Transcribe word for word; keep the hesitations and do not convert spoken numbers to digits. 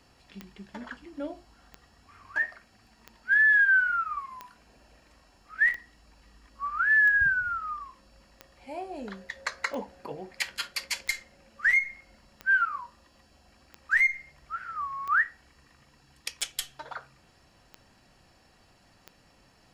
No. Hey. Oh, go.